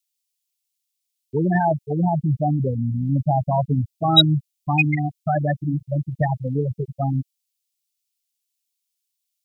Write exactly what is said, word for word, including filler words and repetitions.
We're gonna have we're gonna have some fun today. We're gonna talk all things fun, finance, private equity, venture capital, real estate funds.